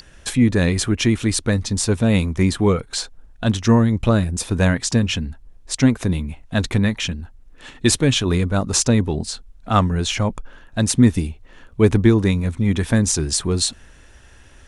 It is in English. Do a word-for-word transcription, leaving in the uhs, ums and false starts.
Few days were chiefly spent in surveying these works and drawing plans for their extension, strengthening, and connection, especially about the stables, armourer's shop, and smithy, where the building of new defences was